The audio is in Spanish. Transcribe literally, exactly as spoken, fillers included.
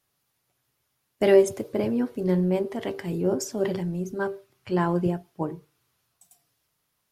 Pero este premio finalmente recayó sobre la misma Claudia Poll.